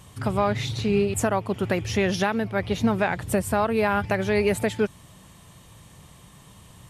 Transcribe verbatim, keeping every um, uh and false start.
Co roku tutaj przyjeżdżamy po jakieś nowe akcesoria, także jesteśmy